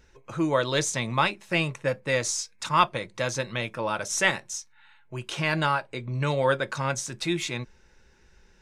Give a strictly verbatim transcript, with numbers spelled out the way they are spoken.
who are listening might think that this topic doesn't make a lot of sense. We cannot ignore the Constitution.